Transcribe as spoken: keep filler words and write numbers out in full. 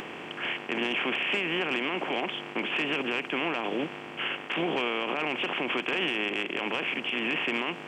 eh bien, il faut saisir les mains courantes, donc saisir directement la roue pour euh, ralentir son fauteuil et, et en bref utiliser ses mains